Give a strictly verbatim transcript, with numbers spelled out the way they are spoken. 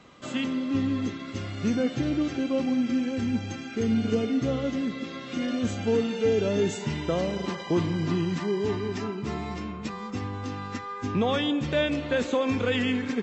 Sin mí, dime que no te va muy bien, que en realidad quieres volver a estar conmigo. No intentes sonreír.